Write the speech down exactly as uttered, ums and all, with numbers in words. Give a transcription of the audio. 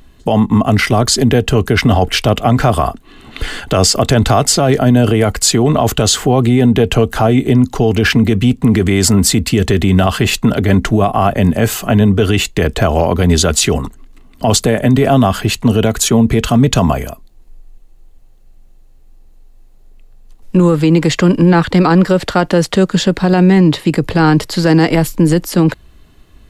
Bombenanschlags in der türkischen Hauptstadt Ankara. Das Attentat sei eine Reaktion auf das Vorgehen der Türkei in kurdischen Gebieten gewesen, zitierte die Nachrichtenagentur A N F einen Bericht der Terrororganisation. Aus der N D R-Nachrichtenredaktion Petra Mittermeier. Nur wenige Stunden nach dem Angriff trat das türkische Parlament wie geplant zu seiner ersten Sitzung.